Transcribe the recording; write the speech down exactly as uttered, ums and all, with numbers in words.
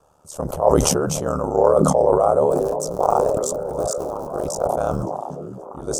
It's from Calvary Church here in Aurora, Colorado, and it's live, so you're listening on Grace F M. You're listening